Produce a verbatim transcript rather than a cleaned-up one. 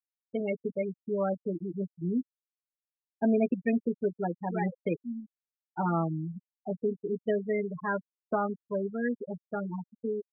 thing I could take you or I could eat with meat. I mean, I could drink this with like having right. a steak. Mm-hmm. Um, I think it doesn't have strong flavors or strong aftertaste